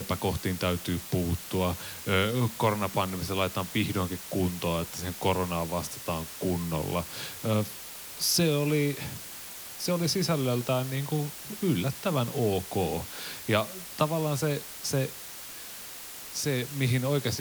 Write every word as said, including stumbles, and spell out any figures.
epäkohtiin täytyy puuttua. Koronapandemissa laitetaan vihdoinkin kuntoon, että siihen koronaan vastataan kunnolla. Se oli, se oli sisällöltään niin kuin yllättävän ok. Ja tavallaan se, se, se mihin oikeasti